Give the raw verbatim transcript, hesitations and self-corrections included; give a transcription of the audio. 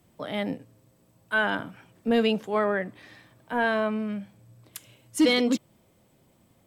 and uh, moving forward. Um, so then,